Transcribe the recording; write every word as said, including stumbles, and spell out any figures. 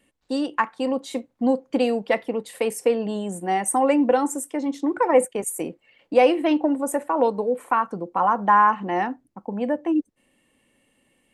que aquilo te nutriu, que aquilo te fez feliz, né? São lembranças que a gente nunca vai esquecer. E aí vem, como você falou, do olfato, do paladar, né? A comida tem